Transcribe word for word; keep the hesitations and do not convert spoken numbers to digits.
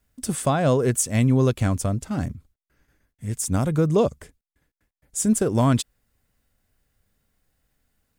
to file its annual accounts on time. It's not a good look. Since it launched